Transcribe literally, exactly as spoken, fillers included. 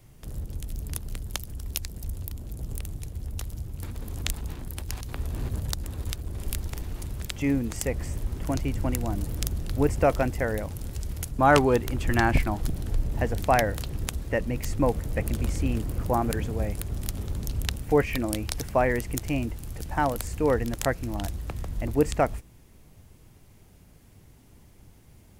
June sixth, twenty twenty-one, Woodstock, Ontario. Marwood International has a fire that makes smoke that can be seen kilometers away. Fortunately, the fire is contained to pallets stored in the parking lot, and Woodstock